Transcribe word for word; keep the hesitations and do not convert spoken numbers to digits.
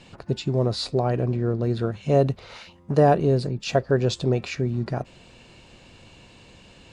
that you want to slide under your laser head. That is a checker just to make sure you got